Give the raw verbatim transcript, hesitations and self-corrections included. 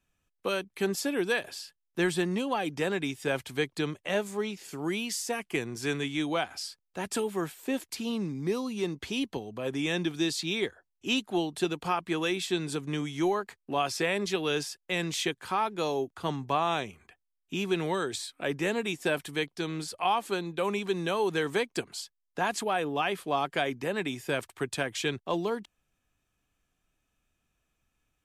But consider this. There's a new identity theft victim every three seconds in the U S That's over fifteen million people by the end of this year, equal to the populations of New York, Los Angeles, and Chicago combined. Even worse, identity theft victims often don't even know they're victims. That's why LifeLock Identity Theft Protection alerts